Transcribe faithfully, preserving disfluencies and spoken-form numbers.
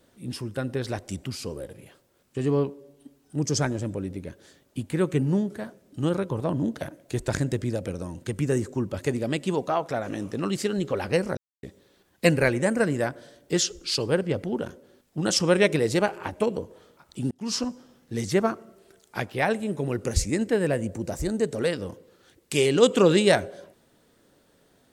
insultante es la actitud soberbia. Yo llevo muchos años en política y creo que nunca, no he recordado nunca que esta gente pida perdón, que pida disculpas, que diga, me he equivocado claramente. No lo hicieron ni con la guerra. En realidad, en realidad, es soberbia pura. Una soberbia que les lleva a todo. Incluso les lleva a que alguien como el presidente de la Diputación de Toledo, que el otro día